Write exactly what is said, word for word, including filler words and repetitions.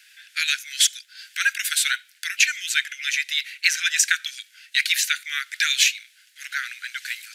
ale v mozku. Pane profesore, proč je mozek důležitý i z hlediska toho, jaký vztah má k dalším orgánům endokrinního